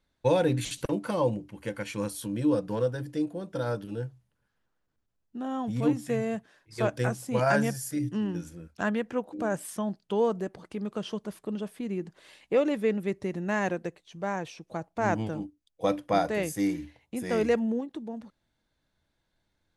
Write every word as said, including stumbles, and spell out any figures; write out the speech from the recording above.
Agora eles estão calmos, porque a cachorra sumiu, a dona deve ter encontrado, né? Não, E eu pois tenho, é. Só eu tenho assim, a minha, quase hum, certeza. a minha preocupação toda é porque meu cachorro tá ficando já ferido. Eu levei no veterinário daqui de baixo, quatro patas, Uhum. Quatro não patas, tem? sei, Então, ele é sei. muito bom